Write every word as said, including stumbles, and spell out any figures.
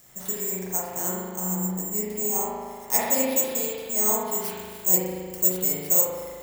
Considering custom, um, with the new tail. Actually, it's the same tail, just like twisted. So